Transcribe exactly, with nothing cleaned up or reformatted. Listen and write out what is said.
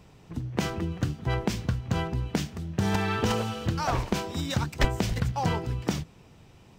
Oh, yuck. It's, it's all over the